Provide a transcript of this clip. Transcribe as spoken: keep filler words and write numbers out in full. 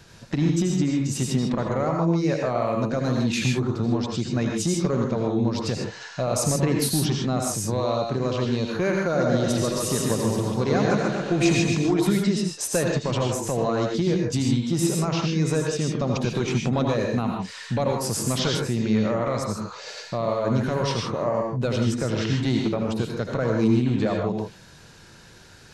Третье, делитесь этими программами. На канале «Ищем выход» вы можете их найти. Кроме того, вы можете смотреть, слушать нас в приложениях Эхо. Они есть во всех возможных вариантах. В общем, пользуйтесь, ставьте, пожалуйста, лайки, делитесь нашими записями, потому что это очень помогает нам бороться с нашествиями разных нехороших, даже не скажешь, людей, потому что это, как правило, и не люди, а боты.